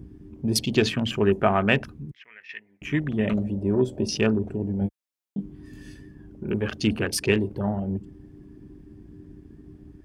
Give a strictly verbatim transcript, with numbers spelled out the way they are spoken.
d'explications sur les paramètres. Sur la chaîne YouTube, il y a une vidéo spéciale autour du Mac, le vertical scale étant